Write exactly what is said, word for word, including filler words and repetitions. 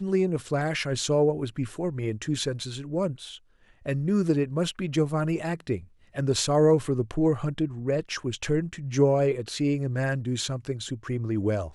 Suddenly in a flash I saw what was before me in two senses at once, and knew that it must be Giovanni acting, and the sorrow for the poor hunted wretch was turned to joy at seeing a man do something supremely well.